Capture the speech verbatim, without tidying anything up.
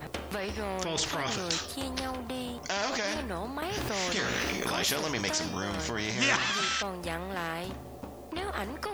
Vậy rồi False prophet. Người chia nhau đi. Uh, okay. Nổ máy rồi. Here, Elisha, let me make some room for you here. Yeah. Còn dặn lại, nếu ảnh có